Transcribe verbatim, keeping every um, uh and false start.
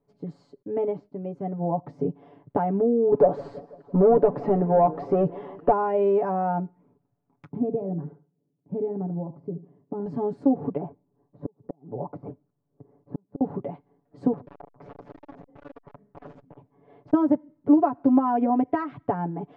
menestymisen vuoksi tai muutos, muutoksen vuoksi tai äh, hedelmä, hedelmän vuoksi, vaan se on suhde, suhteen vuoksi. Se on suhde, suhteen vuoksi. Se on se luvattu maa, johon me tähtäämme.